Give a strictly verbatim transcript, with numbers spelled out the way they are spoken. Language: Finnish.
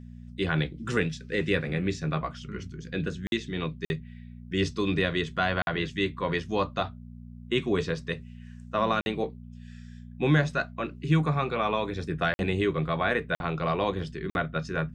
ihan niin kuin Grinch, ei tietenkään missään tapauksessa pystyisi. Entäs viisi minuuttia, viisi tuntia, viisi päivää, viisi viikkoa, viisi vuotta, ikuisesti. Tavallaan niin kuin, mun mielestä on hiukan hankalaa loogisesti, tai ei niin hiukankaan, vaan erittäin hankalaa loogisesti ymmärtää sitä, että